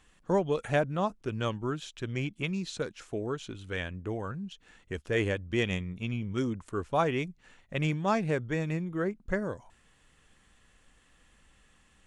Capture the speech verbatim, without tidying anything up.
Hurlbut had not the numbers to meet any such force as Van Dorn's if they had been in any mood for fighting, and he might have been in great peril.